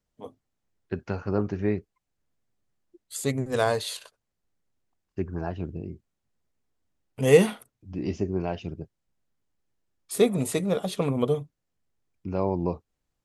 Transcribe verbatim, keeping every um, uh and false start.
انت خدمت فين؟ في سجن العاشر. سجن العاشر ده ايه؟ ايه؟ ده ايه سجن العاشر ده؟ سجن سجن العاشر من رمضان. لا والله.